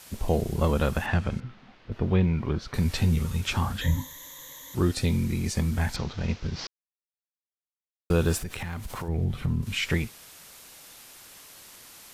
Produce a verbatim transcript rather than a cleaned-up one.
The pole lowered over heaven, but the wind was continually charging, rooting these embattled vapors. But as the cab crawled from street